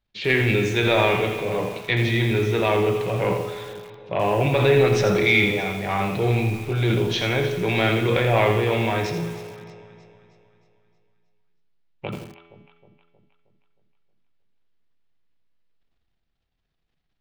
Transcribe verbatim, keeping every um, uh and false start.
شيري منزلة عربية كهرباء، ام جي منزلة عربية كهرباء. فهم دايما سابقين، يعني عندهم كل الاوبشنات اللي هم يعملوا اي عربية هم عايزينها.